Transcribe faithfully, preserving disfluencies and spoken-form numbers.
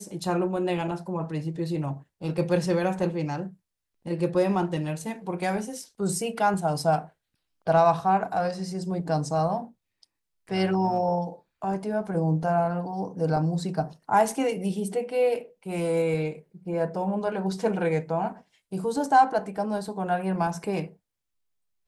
echarle un buen de ganas como al principio, sino el que persevera hasta el final, el que puede mantenerse, porque a veces, pues sí cansa, o sea, trabajar a veces sí es muy cansado, Claro. pero, ay, te iba a preguntar algo de la música. Ah, es que dijiste que, que, que a todo mundo le gusta el reggaetón, y justo estaba platicando eso con alguien más que